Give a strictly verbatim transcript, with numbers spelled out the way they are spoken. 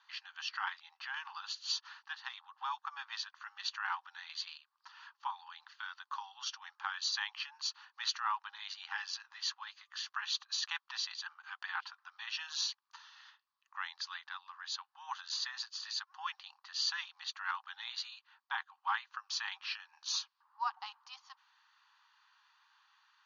of Australian journalists that he would welcome a visit from Mister Albanese. Following further calls to impose sanctions, Mister Albanese has this week expressed scepticism about the measures. Greens leader Larissa Waters says it's disappointing to see Mister Albanese back away from sanctions. What a disappointment.